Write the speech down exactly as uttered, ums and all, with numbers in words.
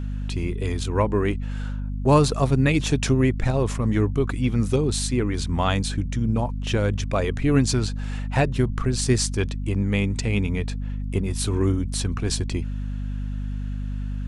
T A's robbery was of a nature to repel from your book even those serious minds who do not judge by appearances, had you persisted in maintaining it in its rude simplicity.